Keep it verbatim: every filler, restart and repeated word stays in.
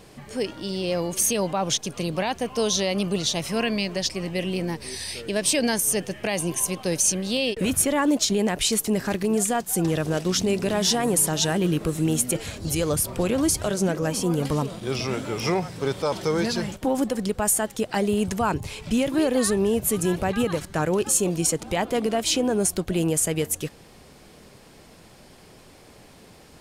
И все у бабушки три брата тоже, они были шоферами, дошли до Берлина. И вообще у нас этот праздник святой в семье. Ветераны, члены общественных организаций, неравнодушные горожане сажали липы вместе. Дело спорилось, разногласий не было. Держу, держу, притаптывайте. Поводов для посадки аллеи два. Первый, разумеется, День Победы. Второй – семьдесят пятая годовщина наступления советских